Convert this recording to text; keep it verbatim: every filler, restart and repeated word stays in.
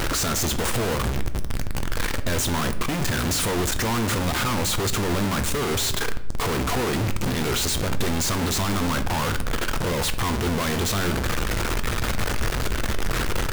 senses before. As my pretense for withdrawing from the house was to allay my thirst, Cory Cory, either suspecting some design on my part, or else prompted by a desire to